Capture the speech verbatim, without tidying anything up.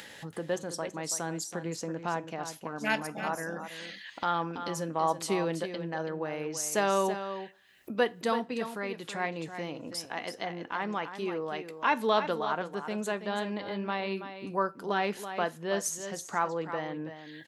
with the business. Like my son's producing the podcast for me. My daughter um, is involved too in, in other ways. So, but don't be afraid to try new things. I, and I'm like you, like I've loved a lot of the things I've done in my work life, but this has probably been